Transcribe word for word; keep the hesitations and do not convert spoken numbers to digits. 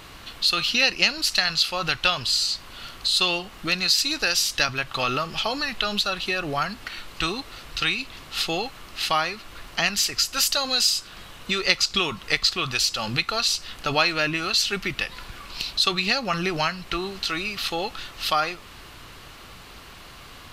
So here M stands for the terms. So when you see this tablet column, how many terms are here? one, two, three, four, five and six. This term is, you exclude exclude this term because the Y value is repeated. So we have only one, two, three, four, five